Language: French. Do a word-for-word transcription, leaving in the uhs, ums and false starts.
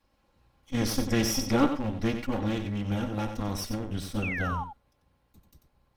Il se décida pour détourner lui-même l'attention du soldat.